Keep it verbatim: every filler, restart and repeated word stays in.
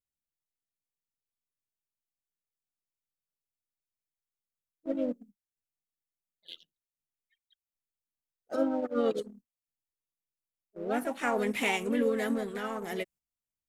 อืม เออ หรือว่ากะเพรามันแพงก็ไม่รู้นะเมืองนอกอะ เลย